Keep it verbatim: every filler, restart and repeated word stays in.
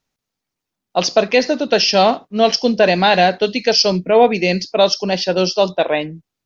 Els perquès de tot això no els contarem ara, tot i que són prou evidents per als coneixedors del terreny.